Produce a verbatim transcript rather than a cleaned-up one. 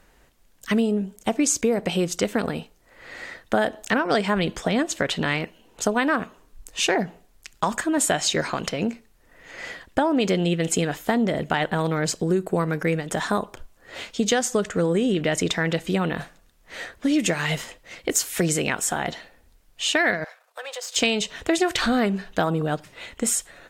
I mean, every spirit behaves differently. But I don't really have any plans for tonight, so why not? Sure, I'll come assess your haunting. Bellamy didn't even seem offended by Eleanor's lukewarm agreement to help. He just looked relieved as he turned to Fiona. Will you drive? It's freezing outside. Sure, let me just change. There's no time, Bellamy wailed. This